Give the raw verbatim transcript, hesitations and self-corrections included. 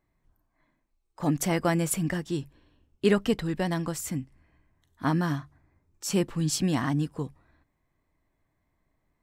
검찰관의 생각이 이렇게 돌변한 것은 아마 제 본심이 아니고